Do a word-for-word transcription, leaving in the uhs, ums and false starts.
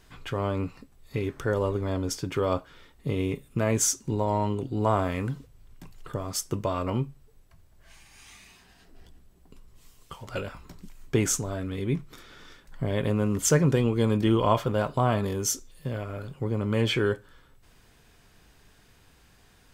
drawing a parallelogram is to draw a nice long line across the bottom. Call that a baseline maybe. All right, and then the second thing we're going to do off of that line is uh, we're going to measure